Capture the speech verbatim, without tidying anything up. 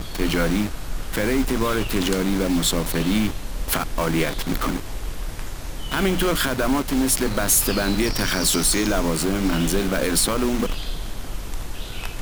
تجاری، فریت بار تجاری و مسافری فعالیت میکنه. همینطور خدماتی مثل بسته‌بندی تخصصی لوازم منزل و ارسال اون